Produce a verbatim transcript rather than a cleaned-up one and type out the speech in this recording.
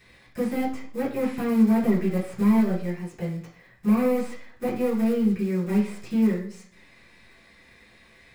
Cosette, let your fine weather be the smile of your husband. Marius, let your rain be your rice tears.